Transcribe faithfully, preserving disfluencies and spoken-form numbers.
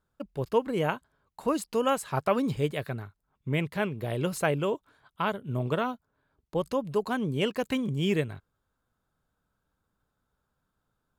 ᱯᱚᱛᱚᱵ ᱨᱮᱭᱟᱜ ᱠᱷᱚᱡ ᱛᱚᱞᱟᱥ ᱦᱟᱛᱟᱣᱤᱧ ᱦᱮᱡ ᱟᱠᱟᱱᱟ, ᱢᱮᱱᱠᱷᱟᱱ ᱜᱟᱭᱞᱳ ᱥᱟᱭᱞᱳ ᱟᱨ ᱱᱳᱝᱨᱟ ᱯᱚᱛᱚᱵ ᱫᱳᱠᱟᱱ ᱧᱮᱞ ᱠᱟᱛᱮᱧ ᱧᱤᱨ ᱮᱱᱟ ᱾